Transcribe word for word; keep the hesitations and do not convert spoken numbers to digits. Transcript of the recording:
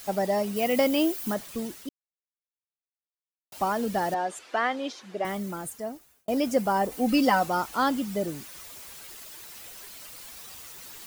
ಅವರ ಎರಡನೇ ಮತ್ತು ಪಾಲುದಾರ Spanish grand master Elizbar Ubilava ಆಗಿದ್ದರು.